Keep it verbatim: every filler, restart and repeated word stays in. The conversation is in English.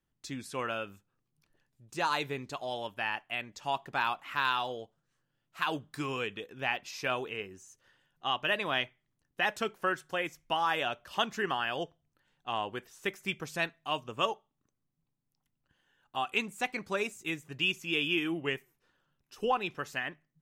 to sort of dive into all of that and talk about how how good that show is. Uh, but anyway, that took first place by a country mile, uh, with sixty percent of the vote. Uh, in second place is the D C A U with twenty percent.